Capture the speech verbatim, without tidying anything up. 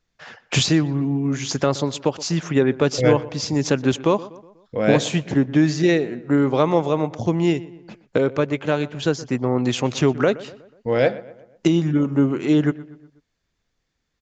Tu sais, où, où c'était un centre sportif où il y avait patinoire, Ouais, piscine et salle de sport. ouais, Ensuite, le deuxième, le vraiment, vraiment premier, euh, pas déclaré, tout ça, c'était dans des chantiers au black. ouais. Et le, le, et le